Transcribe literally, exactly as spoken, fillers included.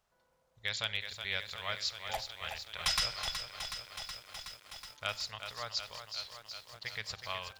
I guess I need to be at the right spot when it does that. That's not the right spot. I think it's about